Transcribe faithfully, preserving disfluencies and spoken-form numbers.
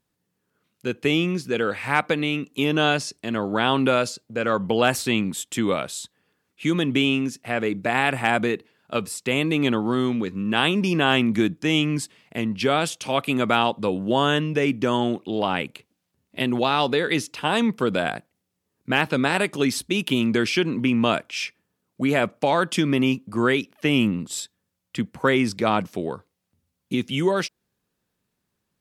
The things that are happening in us and around us that are blessings to us. Human beings have a bad habit of standing in a room with ninety-nine good things and just talking about the one they don't like. And while there is time for that, mathematically speaking, there shouldn't be much. We have far too many great things to praise God for. If you are